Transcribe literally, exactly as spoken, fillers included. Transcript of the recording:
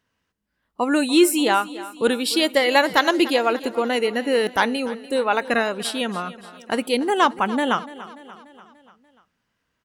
அவ்வளோ ஈஸியா ஒரு விஷயத்த எல்லாரும் தன்னம்பிக்கையை வளர்த்துக்கோன்னா இது என்னது தண்ணி ஊத்து வளர்க்குற விஷயமா? அதுக்கு என்னெல்லாம் பண்ணலாம்?